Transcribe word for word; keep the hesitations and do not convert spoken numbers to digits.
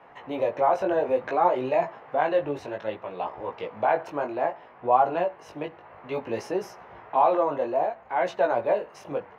நீங்கள் கிளாசனை வைக்கலாம், இல்லை வேண்டர்டூசனை ட்ரை பண்ணலாம். Okay, பேட்ஸ்மேனில் Warner, Smith, டியூப்ளெசிஸ். ஆல்ரவுண்டரில் ஆஷ்டன் அகர், ஸ்மித்.